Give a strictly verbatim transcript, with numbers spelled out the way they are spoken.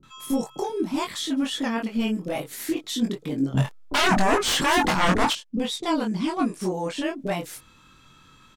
Voorkom hersenbeschadiging bij fietsende kinderen. Ouders, schoonouders, bestel een helm voor ze bij